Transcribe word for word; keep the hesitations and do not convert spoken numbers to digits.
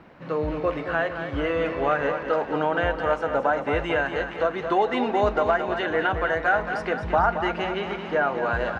तो उनको दिखाया कि ये हुआ है, तो उन्होंने थोड़ा सा दवाई दे दिया है। तो अभी दो दिन वो दवाई मुझे लेना पड़ेगा, उसके बाद देखेंगे कि क्या हुआ है।